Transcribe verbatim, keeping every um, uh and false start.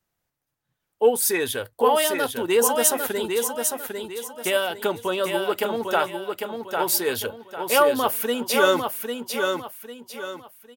Ou seja, qual Ou é a seja, natureza, dessa, é a frente, natureza dessa frente, dessa frente, que é a campanha Lula que, é que é montar? Lula quer montar. Ou seja, Ou é seja, uma frente é ampla, uma frente ampla.